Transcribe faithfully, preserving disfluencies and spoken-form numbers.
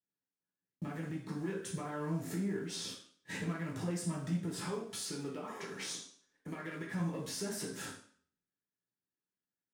Am I going to be gripped by our own fears? Am I going to place my deepest hopes in the doctors? Am I going to become obsessive?